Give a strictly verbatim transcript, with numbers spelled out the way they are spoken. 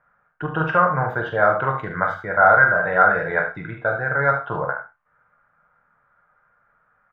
Tutto ciò non fece altro che mascherare la reale reattività del reattore.